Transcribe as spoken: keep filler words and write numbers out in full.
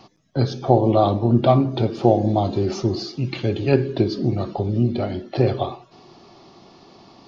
Es por la abundante forma de sus ingredientes una comida entera.